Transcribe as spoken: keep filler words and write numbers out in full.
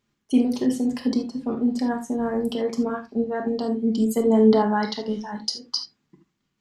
Die Mittel sind Kredite vom internationalen Geldmarkt und werden dann in diese Länder weitergeleitet.